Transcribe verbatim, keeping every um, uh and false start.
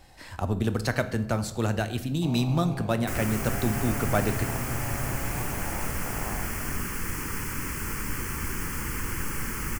Apabila bercakap tentang sekolah daif ini, memang kebanyakannya tertumpu kepada ke